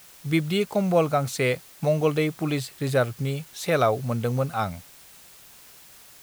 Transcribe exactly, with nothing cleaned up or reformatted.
बिब्दि कम्बल गांसे मंगलदै पुलिस रिजार्भनि सेलआव मोनदोंमोन आं।